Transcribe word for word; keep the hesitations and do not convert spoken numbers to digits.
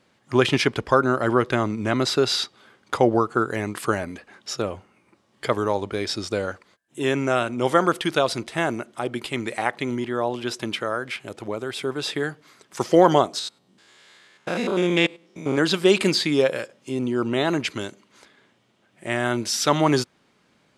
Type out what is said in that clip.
Relationship to partner, I wrote down nemesis, coworker, and friend. So covered all the bases there. In uh, November of two thousand ten, I became the acting meteorologist in charge at the Weather Service here for four months. When there's a vacancy in your management and someone is